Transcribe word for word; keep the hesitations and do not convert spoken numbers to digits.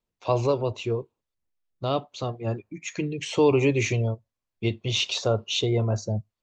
Fazla batıyor. Ne yapsam yani üç günlük su orucu düşünüyorum. yetmiş iki saat bir şey yemesem.